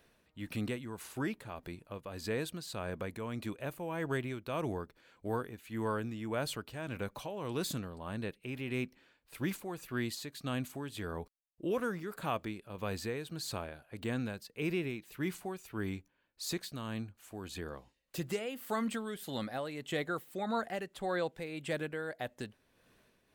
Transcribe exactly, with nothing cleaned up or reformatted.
You can get your free copy of Isaiah's Messiah by going to F O I radio dot org, or if you are in the U S or Canada, call our listener line at eight eight eight, three four three, six nine four zero. Order your copy of Isaiah's Messiah. Again, that's eight eight eight, three four three, six nine four zero. Today from Jerusalem, Elliot Jager, former editorial page editor at the